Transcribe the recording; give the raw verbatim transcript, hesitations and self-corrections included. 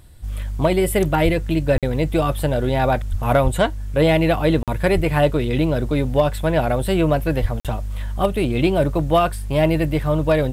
मैले यसरी बाहिर क्लिक गरेँ भने त्यो अप्सनहरु यहाँबाट हराउँछ र यहाँनिर अहिले भर्खरै देखाएको हेडिङहरुको यो बक्स पनि हराउँछ, यो मात्र देखाउँछ। अब त्यो हेडिङहरुको बक्स यहाँनिर देखाउनु पर्यो भने